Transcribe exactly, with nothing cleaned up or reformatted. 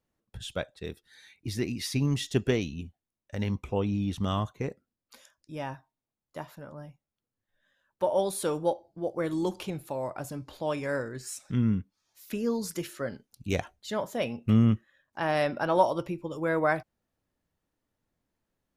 perspective, is that it seems to be an employee's market. Yeah, definitely. But also what, what we're looking for as employers mm. feels different. Yeah. Do you not think? Mm. Um, and a lot of the people that we're working